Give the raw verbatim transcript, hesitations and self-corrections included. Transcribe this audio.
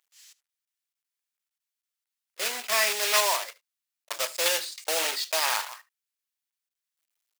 Then came the night of the first falling star.